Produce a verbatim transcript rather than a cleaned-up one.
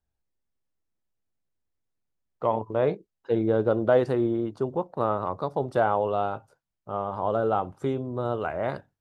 Còn đấy thì ờ, gần đây thì Trung Quốc là họ có phong trào là ờ, họ lại làm phim ờ, lẻ